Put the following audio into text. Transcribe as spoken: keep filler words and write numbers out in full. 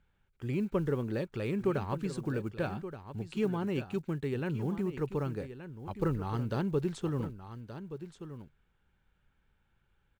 Clean பண்றவங்கள கிளையண்ட்டோட ஆஃபீஸுக்குள்ள விட்டா முக்கியமான எக்யூப்மென்ட்டை எல்லாம் நோண்டி விட்டுறப் போறாங்க, அப்புறம் நான் தான் பதில் சொல்லணும்.